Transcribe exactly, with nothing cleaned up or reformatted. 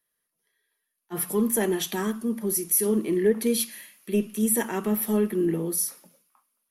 Aufgrund seiner starken Position in Lüttich blieb diese aber folgenlos.